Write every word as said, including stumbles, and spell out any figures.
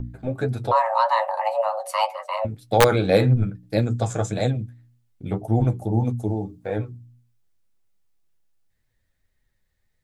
ممكن تطور الوضع الحالي موجود ساعتها، فاهم؟ تطور العلم، تعمل طفرة في العلم لقرون القرون القرون، فاهم؟